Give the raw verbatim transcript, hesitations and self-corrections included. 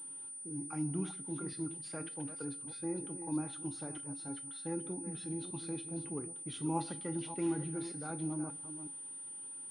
a indústria com crescimento de sete vírgula três por cento, o comércio com sete vírgula sete por cento e os serviços com seis vírgula oito por cento. Isso mostra que a gente tem uma diversidade na